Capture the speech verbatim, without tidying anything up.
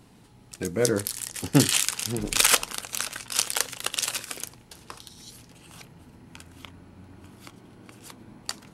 They better.